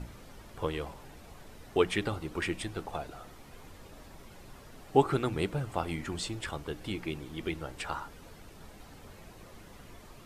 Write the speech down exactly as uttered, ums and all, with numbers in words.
朋友，我知道你不是真的快乐，我可能没办法语重心长地递给你一杯暖茶。